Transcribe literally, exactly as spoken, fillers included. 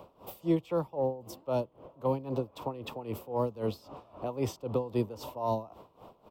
future holds, but going into twenty twenty-four, there's at least stability this fall.